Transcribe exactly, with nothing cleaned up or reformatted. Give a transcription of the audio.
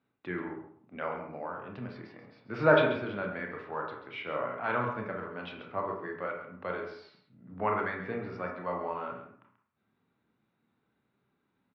do no more intimacy scenes. This is actually a decision I'd made before I took the show. I, I don't think I've ever mentioned it publicly, but but it's one of the main things is like, do I want to